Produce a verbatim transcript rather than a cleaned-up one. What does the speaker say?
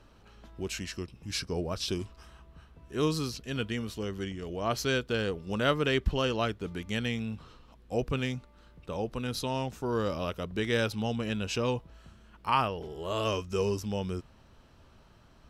which you should you should go watch too. It was in the Demon Slayer video where I said that whenever they play like the beginning opening, the opening song for uh, like a big ass moment in the show, I love those moments.